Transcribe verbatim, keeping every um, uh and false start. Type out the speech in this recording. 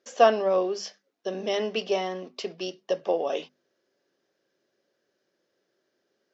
The sun rose, the men began to beat the boy.